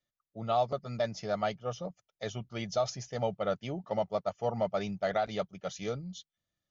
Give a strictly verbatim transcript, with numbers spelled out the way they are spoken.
Una altra tendència de Microsoft és utilitzar el sistema operatiu com a plataforma per integrar-hi aplicacions